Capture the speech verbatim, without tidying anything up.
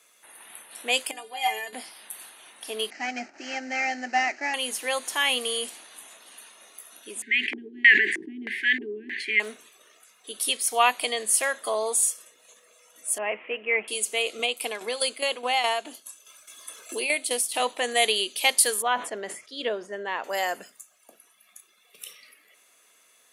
making a web. Can you kind of see him there in the background? He's real tiny. He's making a web. It's kind of fun to watch him. He keeps walking in circles. So I figure he's making a really good web. We're just hoping that he catches lots of mosquitoes in that web.